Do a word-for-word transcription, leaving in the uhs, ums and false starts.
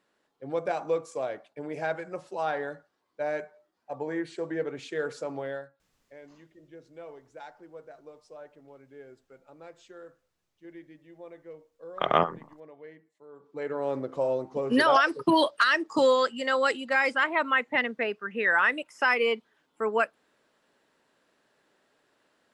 and what that looks like. And we have it in a flyer that I believe she'll be able to share somewhere. And you can just know exactly what that looks like and what it is. But I'm not sure, Judy, did you want to go early um, or did you want to wait for later on the call and close? No, I'm cool. I'm cool. You know what, you guys, I have my pen and paper here. I'm excited for what